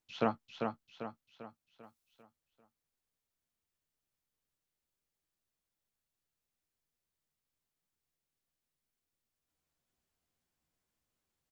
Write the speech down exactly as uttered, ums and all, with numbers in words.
بسرعة بسرعة بسرعة بسرعة بسرعة بسرعة بسرعة.